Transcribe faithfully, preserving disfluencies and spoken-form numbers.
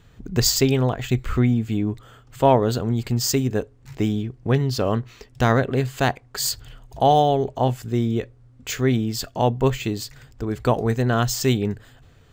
the scene will actually preview for us, and you can see that the wind zone directly affects all of the trees or bushes that we've got within our scene.